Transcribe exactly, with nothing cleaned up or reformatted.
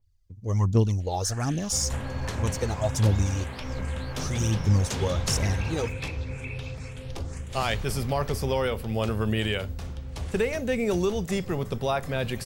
when we're building laws around this, what's going to ultimately create the most works. And, you know. Hi, this is Marco Solorio from One River Media. Today I'm digging a little deeper with the Blackmagic